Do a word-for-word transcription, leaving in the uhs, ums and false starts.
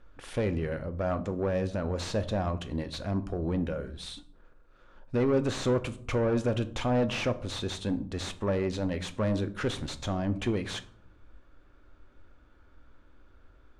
failure about the wares that were set out in its ample windows. They were the sort of toys that a tired shop assistant displays and explains at Christmas time to ex